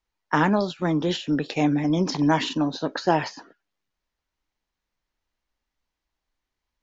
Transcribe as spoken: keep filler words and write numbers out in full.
Arnold's rendition became an international success.